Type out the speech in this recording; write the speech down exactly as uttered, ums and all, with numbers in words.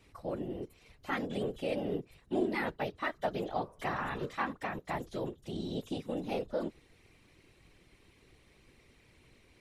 คนท่านบลิงเคนมุ่งหน้าไปภาคตะวันออกกลางท่ามกลางการโจมตีที่รุนแรงเพิ่ม